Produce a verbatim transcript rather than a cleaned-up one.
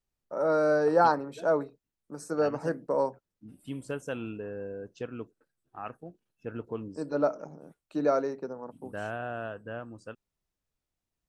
آه يعني مش قوي، بس ب- يعني مثلا بحب اه. في مسلسل آه، شيرلوك، عارفه شيرلوك ايه هولمز؟ ده؟ لا احكيلي عليه كده، ده معرفوش. ده مسلسل